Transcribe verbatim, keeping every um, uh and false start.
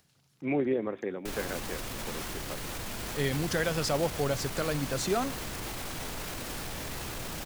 Muy bien, Marcelo, muchas gracias por este espacio. Eh, muchas gracias a vos por aceptar la invitación.